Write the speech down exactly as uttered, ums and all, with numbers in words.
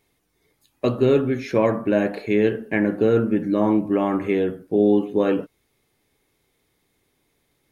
A girl with short black hair and a girl with long blondhair pose while